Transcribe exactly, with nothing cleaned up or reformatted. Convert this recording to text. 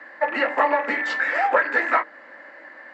From a bitch when things are